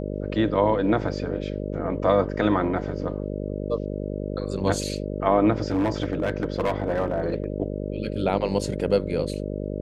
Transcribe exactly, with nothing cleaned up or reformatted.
اكيد اه النفس يا باشا، انت هتتكلم عن النفس بقى. النفس المصري. اه النفس المصري في الاكل بصراحه لا يعلى عليه. بيقول لك اللي عمل مصر كبابجي اصلا.